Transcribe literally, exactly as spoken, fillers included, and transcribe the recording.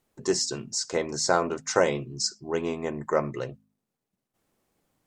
the distance came the sound of trains ringing and grumbling.